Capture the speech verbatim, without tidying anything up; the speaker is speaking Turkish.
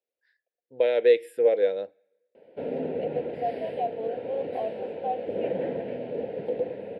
Bayağı bir eksisi var yani. Evet zaten ya bu arada artistler